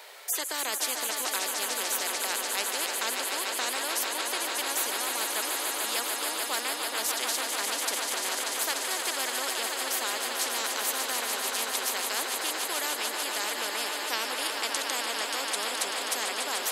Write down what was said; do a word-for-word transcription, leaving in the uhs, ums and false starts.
దర్శక రచయితలకు ఆజ్ఞలు వేశారట. అయితే అందుకు తనలో స్ఫూర్తి నింపిన సినిమా మాత్రం ఎఫ్ ఫన్ అండ్ ఫ్రస్ట్రేషన్ అని చెప్తున్నారు. సంక్రాంతి బరిలో ఎఫ్ సాధించిన అసాధారణ విజయం చూశాక కింగ్ కూడా వెంకీ దారిలోనే కామెడీ ఎంటర్టైనర్లతో జోరు చూపించాలని భావిస్తారు.